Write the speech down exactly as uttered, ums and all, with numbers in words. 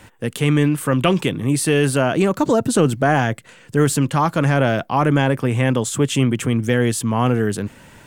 that came in from Duncan. And he says, uh, you know, a couple episodes back, there was some talk on how to automatically handle switching between various monitors. And